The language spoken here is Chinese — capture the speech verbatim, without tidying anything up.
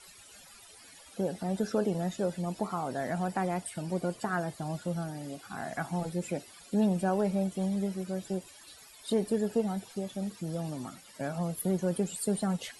对，反正就说里面是有什么不好的，然后大家全部都炸了小红书上的女孩，然后就是因为你知道卫生巾就是说是是就是非常贴身体用的嘛，然后所以说就是就像